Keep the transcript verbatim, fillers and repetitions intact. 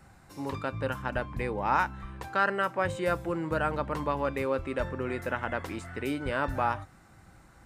murka terhadap dewa, karena Pasya pun beranggapan bahwa dewa tidak peduli terhadap istrinya. Bah